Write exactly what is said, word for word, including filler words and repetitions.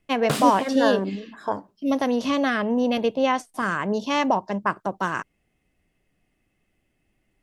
ในเว็บบมีอร์ดที่แค่นั้นค่ะมันจะมีแค่นั้นมีในนิตยสารมีแค่บอกกันปากต่อปาก